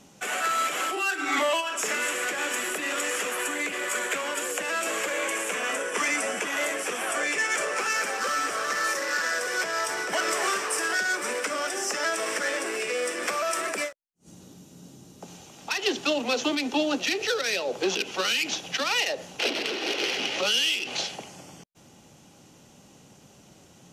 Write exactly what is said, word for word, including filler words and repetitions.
Filled my swimming pool with ginger ale. Is it Frank's? Try it. Thanks.